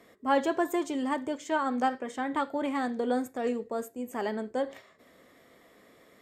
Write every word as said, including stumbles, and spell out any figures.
भाजपचे जिल्हाध्यक्ष आमदार प्रशांत ठाकूर हे आंदोलन स्थळी उपस्थित झाल्यानंतर